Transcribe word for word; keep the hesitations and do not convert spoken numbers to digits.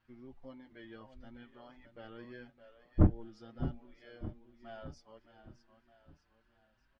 شروع کنیم به یافتن راهی برای هل زدن روی مرزها.